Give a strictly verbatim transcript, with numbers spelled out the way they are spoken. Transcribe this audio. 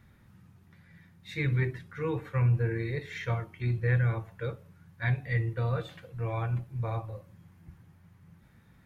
She withdrew from the race shortly thereafter and endorsed Ron Barber.